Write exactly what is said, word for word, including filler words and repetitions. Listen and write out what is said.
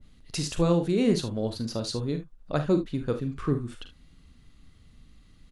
It is twelve years or more since I saw you. I hope you have improved.